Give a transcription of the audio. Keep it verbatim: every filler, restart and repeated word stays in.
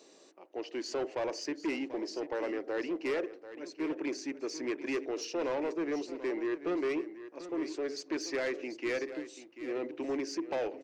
A Constituição fala C P I, Comissão Parlamentar de Inquérito, mas pelo princípio da simetria constitucional nós devemos entender também as comissões especiais de inquéritos em âmbito municipal.